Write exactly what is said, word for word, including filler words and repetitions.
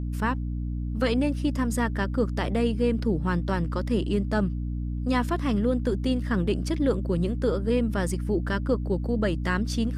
Pháp. Vậy nên khi tham gia cá cược tại đây, game thủ hoàn toàn có thể yên tâm. Nhà phát hành luôn tự tin khẳng định chất lượng của những tựa game và dịch vụ cá cược của Q bảy tám chín